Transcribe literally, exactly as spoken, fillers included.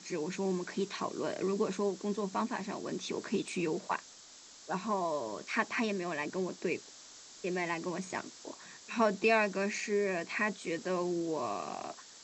值，我说我们可以讨论，如果说我工作方法上有问题，我可以去优化。然后他他也没有来跟我对过，也没来跟我想过。然后第二个是他觉得我